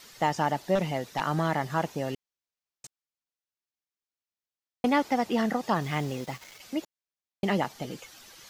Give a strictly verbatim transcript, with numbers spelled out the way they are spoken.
Tää saada pörheyttä Amaran hartioille. Ne näyttävät ihan rotan hänniltä. Mitä ajattelit?